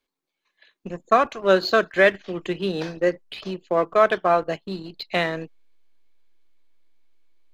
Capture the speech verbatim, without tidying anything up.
The thought was so dreadful to him that he forgot about the heat and